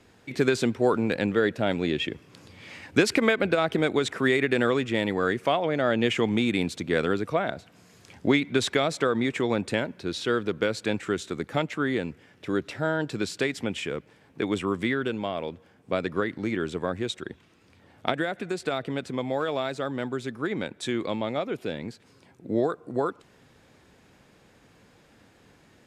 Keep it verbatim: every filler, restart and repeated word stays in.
To this important and very timely issue. This commitment document was created in early January following our initial meetings together as a class. We discussed our mutual intent to serve the best interest of the country and to return to the statesmanship that was revered and modeled by the great leaders of our history. I drafted this document to memorialize our members' agreement to, among other things, work